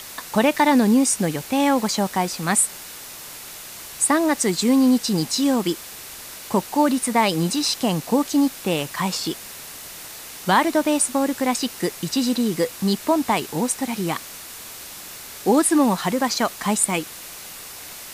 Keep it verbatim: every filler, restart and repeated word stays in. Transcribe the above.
これからのニュースの予定をご紹介します。さんがつじゅうににち日曜日、国公立大二次試験後期日程開始。ワールドベースボールクラシックいち次リーグ日本対オーストラリア。大相撲春場所開催。